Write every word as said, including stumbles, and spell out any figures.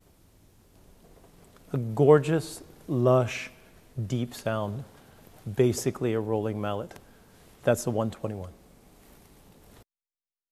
A gorgeous, lush, deep sound, basically a rolling mallet. That's the one twenty-one.